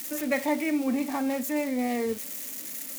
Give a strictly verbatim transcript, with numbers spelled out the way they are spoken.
तो देखा कि मुढ़ी खाने से